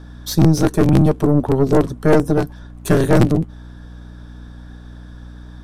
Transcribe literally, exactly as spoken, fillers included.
cinza caminha por um corredor de pedra carregando